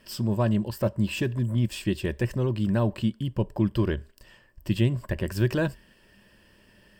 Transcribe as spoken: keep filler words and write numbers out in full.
Podsumowaniem ostatnich siedmiu dni w świecie technologii, nauki i popkultury. Tydzień, tak jak zwykle.